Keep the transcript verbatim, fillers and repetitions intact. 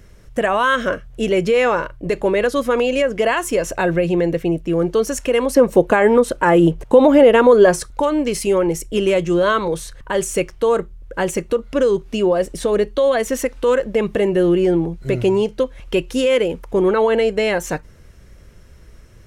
trabaja y le lleva de comer a sus familias gracias al régimen definitivo. Entonces queremos enfocarnos ahí. ¿Cómo generamos las condiciones y le ayudamos al sector al sector productivo, sobre todo a ese sector de emprendedurismo pequeñito que quiere con una buena idea sacar